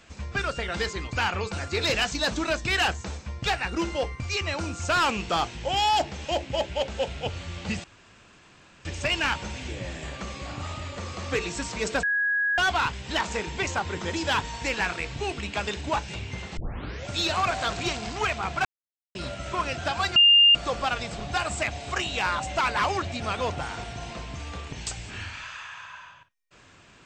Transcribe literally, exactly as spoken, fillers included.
Pero se agradecen los tarros, las hieleras y las churrasqueras. Cada grupo tiene un Santa. ¡Oh! ¡Oh, oh, oh, oh, oh! ¡Cena! ¡Felices fiestas! La cerveza preferida de la República del Cuate. Y ahora también nueva Brahmi, con el tamaño para disfrutarse fría hasta la última gota.